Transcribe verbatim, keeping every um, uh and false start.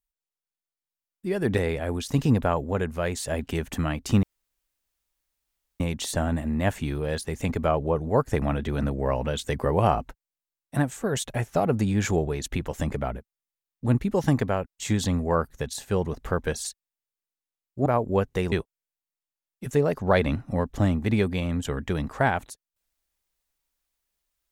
The other day, I was thinking about what advice I'd give to my teenage son and nephew as they think about what work they want to do in the world as they grow up. And at first, I thought of the usual ways people think about it. When people think about choosing work that's filled with purpose, what about what they do? If they like writing or playing video games or doing crafts,